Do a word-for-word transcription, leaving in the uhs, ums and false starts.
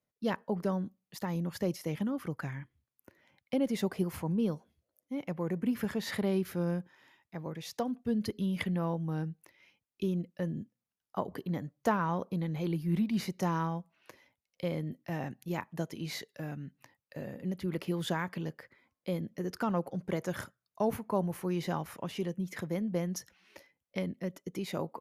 ja, ook dan sta je nog steeds tegenover elkaar. En het is ook heel formeel. Hè? Er worden brieven geschreven, er worden standpunten ingenomen, in een, ook in een taal, in een hele juridische taal. En uh, ja, dat is um, uh, natuurlijk heel zakelijk. En het kan ook onprettig overkomen voor jezelf als je dat niet gewend bent. En het, het is ook